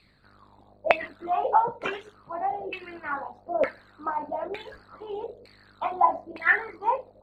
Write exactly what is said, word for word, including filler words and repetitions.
En los playoffs fueron eliminadas por Miami Heat en las finales de